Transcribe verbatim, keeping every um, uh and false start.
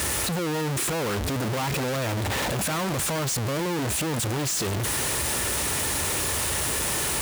So they rode forward through the blackened land, and found the forest burning and the fields wasted.